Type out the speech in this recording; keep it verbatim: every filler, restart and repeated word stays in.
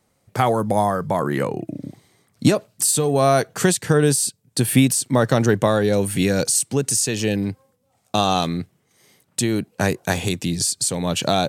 Power Bar Barrio. Yep. So uh, Chris Curtis defeats Marc-Andre Barrio via split decision. Um, dude, I, I hate these so much. Uh,